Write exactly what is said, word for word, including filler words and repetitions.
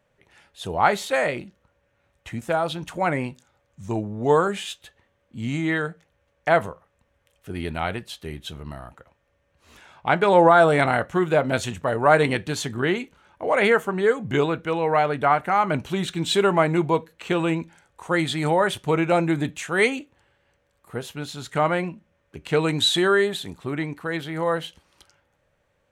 So I say two thousand twenty, the worst year ever for the United States of America. I'm Bill O'Reilly, and I approve that message by writing at Disagree. I want to hear from you, Bill at Bill O'Reilly dot com, and please consider my new book, Killing Crazy Horse. Put it under the tree. Christmas is coming. The Killing series, including Crazy Horse.